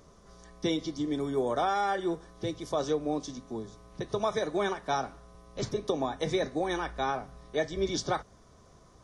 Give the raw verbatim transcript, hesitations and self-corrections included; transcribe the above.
tem que diminuir o horário, tem que fazer um monte de coisa. Tem que tomar vergonha na cara. Eles têm que tomar, é vergonha na cara, é administrar